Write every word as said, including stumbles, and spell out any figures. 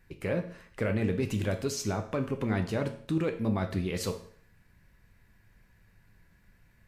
kerana lebih tiga ratus lapan puluh pengajar turut mematuhi S O P.